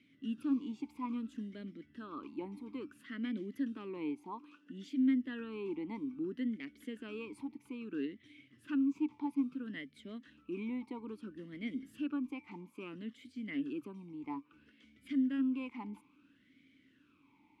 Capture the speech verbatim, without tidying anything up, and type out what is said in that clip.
이천이십사 년 중반부터 연소득 사만 오천 달러에서 이십만 달러에 이르는 모든 납세자의 소득세율을 삼십 퍼센트로 낮춰 일률적으로 적용하는 세 번째 감세안을 추진할 예정입니다. 삼 단계 감세